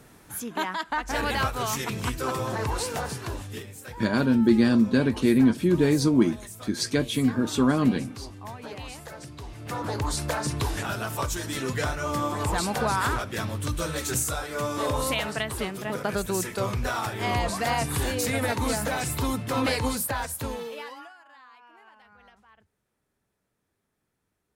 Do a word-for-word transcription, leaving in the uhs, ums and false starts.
Sigla. Facciamo dopo. Pat and began dedicating a few days a week to sketching her surroundings. Siamo qua. Abbiamo tutto il necessario. Sempre, sempre. Ho portato tutto. Eh beh, sì. Me gustas tutto, me gustas tu.